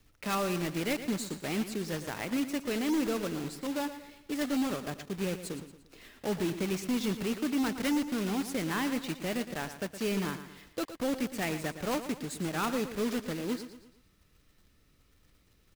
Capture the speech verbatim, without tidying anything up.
kao i na direktnu subvenciju za zajednice koje nemaju dovoljno usluga i za domorodačku djecu. Obitelji s nižim prihodima trenutno nose najveći teret rasta cijena, dok poticaji za profit usmjeravaju pružatelje usluga